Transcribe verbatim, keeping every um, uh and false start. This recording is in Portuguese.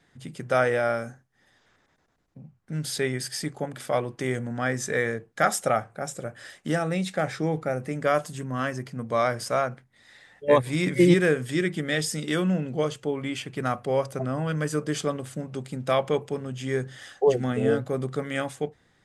O que que dá é a... Não sei, eu esqueci como que fala o termo, mas é castrar, castrar. E além de cachorro, cara, tem gato demais aqui no bairro, sabe? É, Nossa, vi- e vira, vira que mexe, assim, eu não gosto de pôr o lixo aqui na porta, não, mas eu deixo lá no fundo do quintal para eu pôr no dia de pois manhã, é. quando o caminhão for